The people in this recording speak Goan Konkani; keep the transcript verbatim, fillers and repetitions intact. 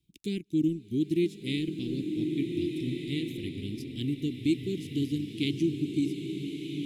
उपकार करून Godrej air power pocket bathroom air fragrance आणि the bakers dozen cashew cookies